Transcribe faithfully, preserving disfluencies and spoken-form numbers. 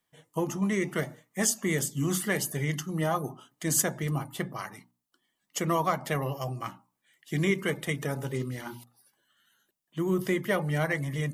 ဗုဒ္ဓဟူးနေ့အတွက် S B S News Flash သတင်းထူးများကိုတင်ဆက်ပေးမှာဖြစ်ပါတယ်။ကျွန်တော်က Terrell အောင်ပါ။ယနေ့အတွက်ထိပ်တန်းသတင်းများလူအသေးပြောက်များတဲ့ငလျင်